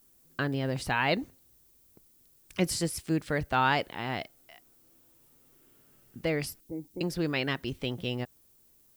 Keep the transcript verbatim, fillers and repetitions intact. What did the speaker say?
on the other side. It's just food for thought. Uh, there's things we might not be thinking of